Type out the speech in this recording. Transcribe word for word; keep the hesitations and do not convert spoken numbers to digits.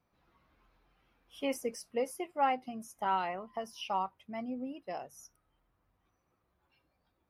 His explicit writing style has shocked many readers.